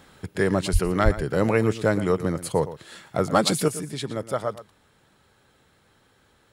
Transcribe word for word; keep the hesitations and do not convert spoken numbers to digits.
את מנצ'סטר יונייטד. היום ראינו שתי אנגליות מנצחות. אז מנצ'סטר סיטי שמנצחת